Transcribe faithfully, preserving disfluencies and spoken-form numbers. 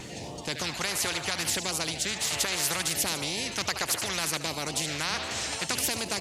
Te konkurencje, olimpiady trzeba zaliczyć, część z rodzicami, to taka wspólna zabawa rodzinna. To chcemy tak